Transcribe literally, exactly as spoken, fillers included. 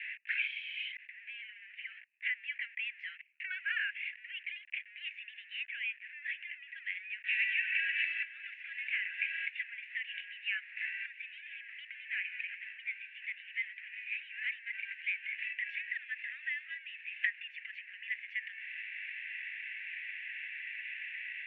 Diluvio, addio campeggio. Ma va, due clic, dieci sedili dietro e hai dormito meglio. Nuovo Skoda Karoq, siamo le storie che viviamo. Con sedili rimovibili Varioflex, guida assistita di livello due di serie, vari Matrix L E D, da centonovantanove euro al mese, anticipo cinquemilaseicento.